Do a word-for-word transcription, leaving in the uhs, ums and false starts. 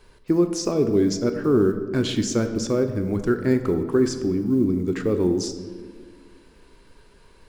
He looked sideways at her as she sat beside him with her ankle gracefully ruling the treadles.